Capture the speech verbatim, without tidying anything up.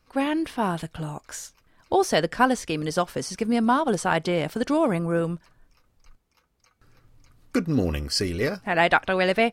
Grandfather clocks. Also, the colour scheme in his office has given me a marvellous idea for the drawing room. Good morning, Celia. Hello, Doctor Willoughby.